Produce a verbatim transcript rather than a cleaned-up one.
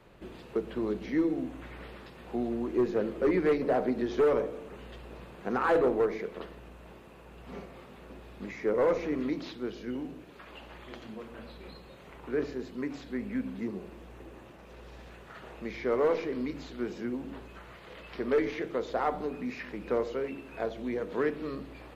But to a Jew who is an Oved Avodah Zorah, an idol worshipper, Misheroshi mitzvah zu, this is mitzvah Yud Gimel. Misheroshi mitzvah zu, Kemeshe Kosavnu Bishchitosei, as we have written